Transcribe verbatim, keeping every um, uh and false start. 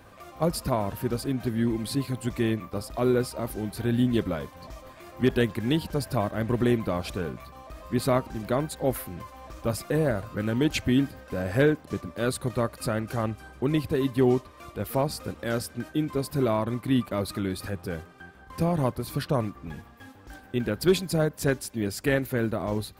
Als Tar für das Interview, um sicherzugehen, dass alles auf unserer Linie bleibt. Wir denken nicht, dass Tar ein Problem darstellt. Wir sagten ihm ganz offen, dass er, wenn er mitspielt, der Held mit dem Erstkontakt sein kann und nicht der Idiot, der fast den ersten interstellaren Krieg ausgelöst hätte. Tar hat es verstanden. In der Zwischenzeit setzten wir Scanfelder aus,